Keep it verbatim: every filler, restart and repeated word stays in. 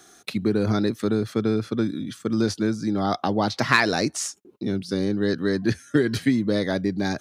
keep it a hundred for the for the for the for the listeners. You know, I, I watched the highlights. You know what I'm saying? Read read read the feedback. I did not